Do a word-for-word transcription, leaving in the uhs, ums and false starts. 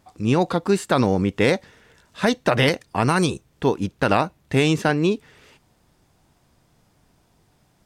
身を隠したのを見て、入ったで穴にと言ったら、店員さんに